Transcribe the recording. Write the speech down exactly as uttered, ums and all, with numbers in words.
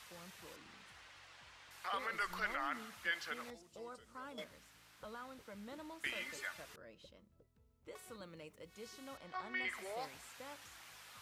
for employees. There is no need for thinners or primers, allowing for minimal surface preparation. This eliminates additional and unnecessary steps